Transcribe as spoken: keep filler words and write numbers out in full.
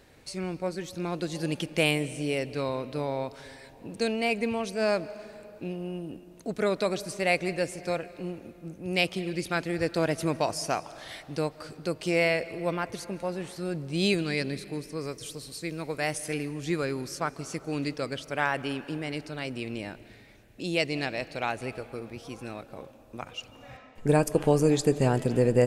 U civilnom pozorištu malo dođe do neke tenzije, do negde možda upravo toga što ste rekli da se to, neki ljudi smatraju da je to recimo posao. Dok je u amaterskom pozorištu divno jedno iskustvo zato što su svi mnogo veseli, uživaju u svakoj sekundi toga što radi i meni je to najdivnija i jedina razlika koju bih iznala kao važno. Gradsko pozorište Teatar devedeset